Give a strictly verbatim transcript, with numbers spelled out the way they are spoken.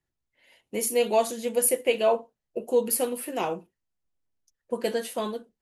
Nesse negócio de você pegar o, o clube só no final. Porque eu tô te falando